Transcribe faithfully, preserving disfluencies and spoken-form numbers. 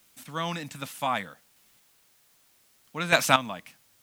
thrown into the fire. What does that sound like?